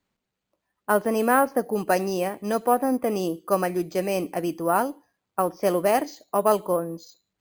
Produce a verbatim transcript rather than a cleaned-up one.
Els animals de companyia no poden tenir com a allotjament habitual els celoberts o balcons.